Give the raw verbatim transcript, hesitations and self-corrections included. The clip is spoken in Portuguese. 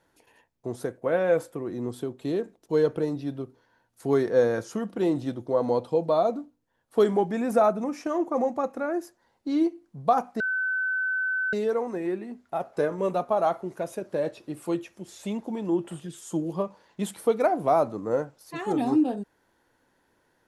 com sequestro e não sei o quê, foi apreendido, foi é, surpreendido com a moto roubada, foi imobilizado no chão com a mão para trás e bateram nele até mandar parar com o cacetete. E foi tipo cinco minutos de surra. Isso que foi gravado, né? Cinco Caramba! Minutos.